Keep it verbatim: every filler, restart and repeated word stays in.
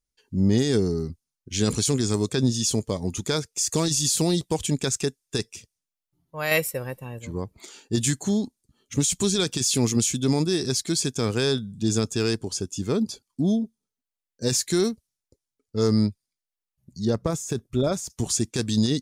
Mais euh, j'ai l'impression que les avocats n'y y sont pas. En tout cas, quand ils y sont, ils portent une casquette tech. Ouais, c'est vrai, t'as raison. Tu vois. Et du coup, je me suis posé la question, je me suis demandé, est-ce que c'est un réel désintérêt pour cet event ou est-ce que il euh, n'y a pas cette place pour ces cabinets